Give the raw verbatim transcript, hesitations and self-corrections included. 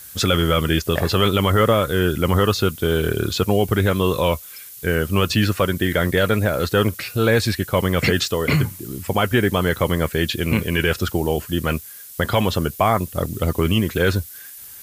Så lader vi være med det i stedet ja. for. Så lad mig høre dig, øh, lad mig høre dig sætte, øh, sætte nogle ord på det her med, og øh, for nu har jeg teaset for det en del gange, det er den her, altså det er jo den klassiske coming of age story. Det, for mig bliver det ikke meget mere coming of age end, mm. end et efterskoleår, fordi man, man kommer som et barn, der har gået niende klasse,